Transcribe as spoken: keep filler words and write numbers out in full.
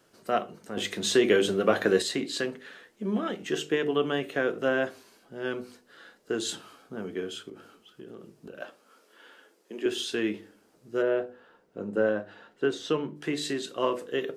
That, as you can see, goes in the back of this heatsink. You might just be able to make out there, um, there's, there we go, so, there. You can just see there and there, there's some pieces of, it